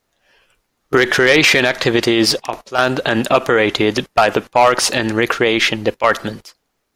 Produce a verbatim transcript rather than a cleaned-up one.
Recreation activities are planned and operated by the Parks and Recreation Department.